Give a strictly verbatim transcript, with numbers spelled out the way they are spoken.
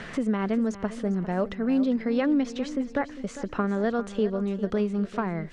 Missus Madden was bustling about, arranging her young mistress's breakfast upon a little table near the blazing fire.